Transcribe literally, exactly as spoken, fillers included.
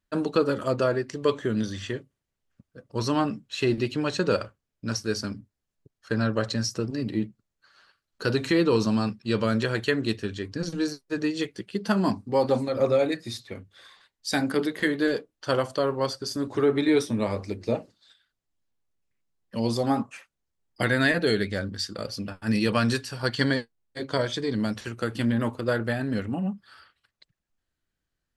bu kadar adaletli bakıyorsunuz işe. O zaman şeydeki maça da nasıl desem Fenerbahçe'nin stadı neydi? Kadıköy'e de o zaman yabancı hakem getirecektiniz. Biz de diyecektik ki tamam bu adamlar adalet istiyor. Sen Kadıköy'de taraftar baskısını kurabiliyorsun rahatlıkla. E, O zaman arenaya da öyle gelmesi lazım. Hani yabancı t- hakeme karşı değilim. Ben Türk hakemlerini o kadar beğenmiyorum ama